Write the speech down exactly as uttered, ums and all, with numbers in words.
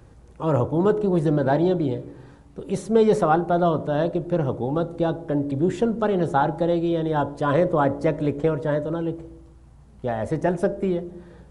और हुकूमत की कुछ जिम्मेदारियाँ भी हैं। तो इसमें ये सवाल पैदा होता है कि फिर हुकूमत क्या कंट्रीब्यूशन पर इन्हिसार करेगी, यानी आप चाहें तो आज चेक लिखें और चाहें तो ना लिखें, क्या ऐसे चल सकती है?